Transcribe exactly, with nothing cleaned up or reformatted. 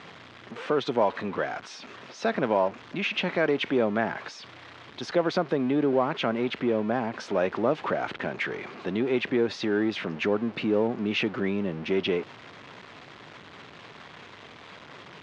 First of all, congrats. Second of all, you should check out H B O Max. Discover something new to watch on H B O Max like Lovecraft Country, the new H B O series from Jordan Peele, Misha Green, and J J